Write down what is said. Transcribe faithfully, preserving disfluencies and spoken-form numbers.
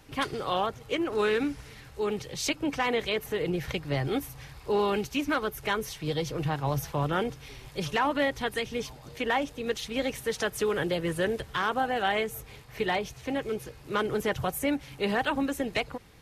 bekannten Ort in Ulm und schicken kleine Rätsel in die Frequenz. Und diesmal wird es ganz schwierig und herausfordernd. Ich glaube tatsächlich vielleicht die mit schwierigste Station, an der wir sind. Aber wer weiß, vielleicht findet man uns ja trotzdem. Ihr hört auch ein bisschen Back